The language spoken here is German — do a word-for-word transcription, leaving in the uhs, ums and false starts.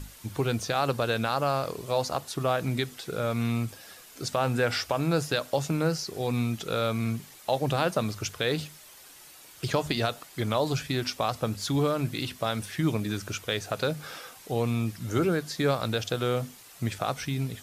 Potenziale bei der NADA raus abzuleiten gibt. Ähm, es war ein sehr spannendes, sehr offenes und ähm, auch unterhaltsames Gespräch. Ich hoffe, ihr habt genauso viel Spaß beim Zuhören, wie ich beim Führen dieses Gesprächs hatte und würde jetzt hier an der Stelle mich verabschieden. Ich